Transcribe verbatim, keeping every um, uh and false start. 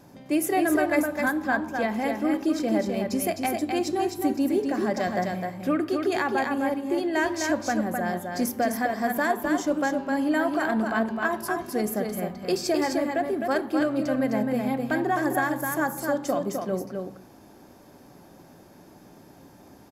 तीसरे नंबर का स्थान प्राप्त किया है रुड़की शहर ने, जिसे एजुकेशनल सिटी भी कहा जाता है। रुड़की की आबादी है तीन लाख छप्पन हजार, जिस पर हर हजार पुरुषों पर महिलाओं का अनुपात आठ सौ तिरसठ है। इस शहर में प्रति वर्ग किलोमीटर में रहते हैं पंद्रह हजार सात सौ चौबीस लोग।